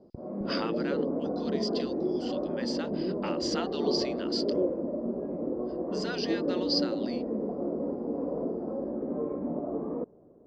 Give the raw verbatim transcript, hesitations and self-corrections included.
Havran ukoristil kúsok mesa a sadol si na strom. Zažiadalo sa Li